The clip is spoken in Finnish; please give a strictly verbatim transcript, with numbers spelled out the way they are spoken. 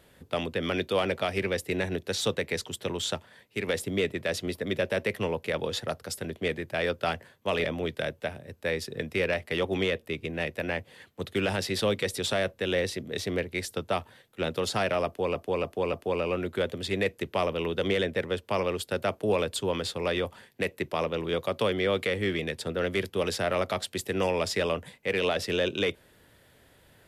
Mutta en mä nyt ole ainakaan hirveästi nähnyt tässä sote-keskustelussa, hirveästi mietitään mistä, mitä tämä teknologia voisi ratkaista. Nyt mietitään jotain valia ja muita, että, että ei, en tiedä, ehkä joku miettiikin näitä näin. Mutta kyllähän siis oikeasti, jos ajattelee esimerkiksi, tota, kyllähän tuolla sairaalapuolella, puolella, puolella, puolella on nykyään tämmöisiä nettipalveluita. Mielenterveyspalvelusta taitaa puolet Suomessa olla jo nettipalvelu, joka toimii oikein hyvin. Että se on tämmöinen virtuaalisairaala kaksi piste nolla, siellä on erilaisille leikkauksia.